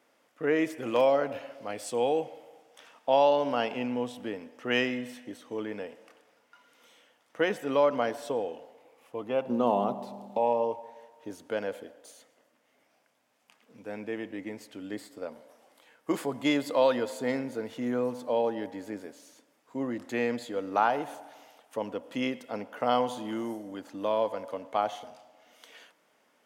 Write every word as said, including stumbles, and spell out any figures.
Praise the Lord, my soul. All my inmost being, praise his holy name. Praise the Lord, my soul. Forget not all his benefits. And then David begins to list them. Who forgives all your sins and heals all your diseases. Who redeems your life from the pit and crowns you with love and compassion.